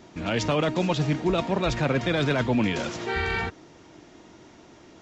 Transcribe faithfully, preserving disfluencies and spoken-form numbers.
A esta hora, ¿cómo se circula por las carreteras de la comunidad?